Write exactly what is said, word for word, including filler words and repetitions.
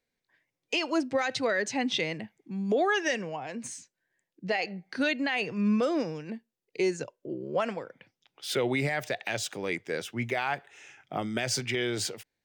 it was brought to our attention more than once that Goodnight Moon is one word. So we have to escalate this. We got uh, messages